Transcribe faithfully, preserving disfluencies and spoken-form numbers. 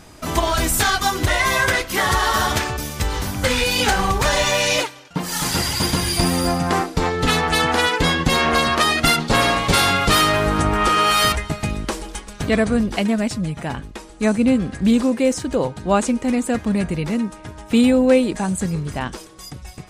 Voice of America, V O A. 여러분 안녕하십니까? 여기는 미국의 수도 워싱턴에서 보내드리는 브이오에이 방송입니다.